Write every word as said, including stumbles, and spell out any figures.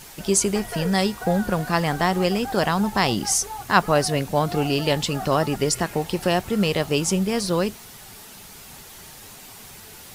que se defina e cumpra um calendário eleitoral no país. Após o encontro, Lilian Tintori destacou que foi a primeira vez em dezoito